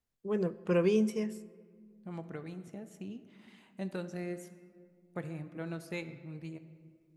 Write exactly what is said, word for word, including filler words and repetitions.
Bueno, provincias. como provincias, sí. Entonces, por ejemplo, no sé, un día.